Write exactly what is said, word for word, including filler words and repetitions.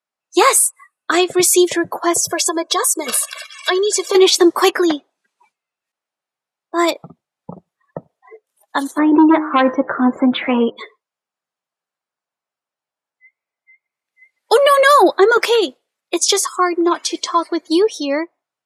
Yes, I've received requests for some adjustments. I need to finish them quickly. But I'm finding it hard to concentrate. Oh, no, no, I'm okay. It's just hard not to talk with you here.